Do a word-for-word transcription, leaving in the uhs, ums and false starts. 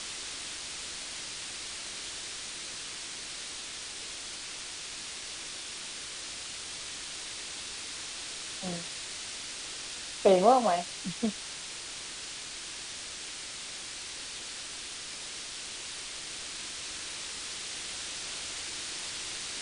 Ừm. Phiền quá hông bạn?